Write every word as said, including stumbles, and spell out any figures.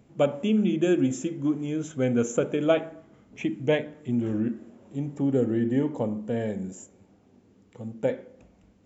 but team leader received good news when the satellite chipped back into into the radio contents contact